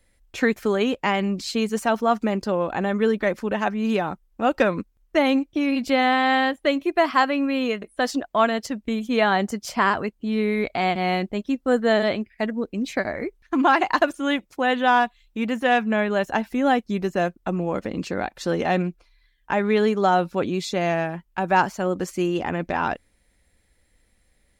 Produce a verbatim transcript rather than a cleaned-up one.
truthfully, and she's a self-love mentor, and I'm really grateful to have you here. Welcome. Thank you, Jess. Thank you for having me. It's such an honor to be here and to chat with you, and thank you for the incredible intro. My absolute pleasure. You deserve no less. I feel like you deserve a more of an intro, actually. Um, I really love what you share about celibacy and about